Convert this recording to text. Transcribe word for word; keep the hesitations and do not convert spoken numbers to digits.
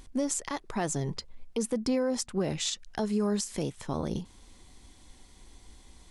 This, at present, is the dearest wish of yours faithfully.